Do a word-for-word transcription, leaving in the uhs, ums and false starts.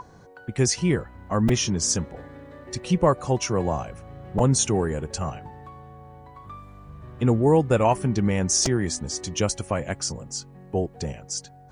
Because here, our mission is simple: to keep our culture alive, one story at a time. In a world that often demands seriousness to justify excellence, Bolt danced.